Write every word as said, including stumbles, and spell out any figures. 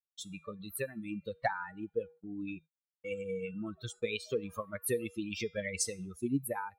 di condizionamento tali per cui eh, molto spesso l'informazione finisce per essere liofilizzata